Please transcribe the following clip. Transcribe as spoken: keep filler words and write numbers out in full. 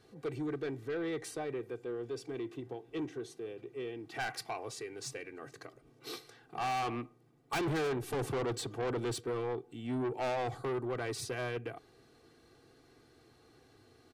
but he would have been very excited that there are this many people interested in tax policy in the state of North Dakota. Um, I'm here in full-throated support of this bill. You all heard what I said.